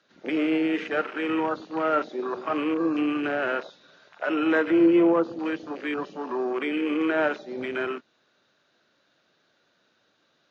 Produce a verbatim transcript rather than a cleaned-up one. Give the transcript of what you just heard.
من شر الوسواس الخناس الذي يوسوس في صدور الناس من الجنة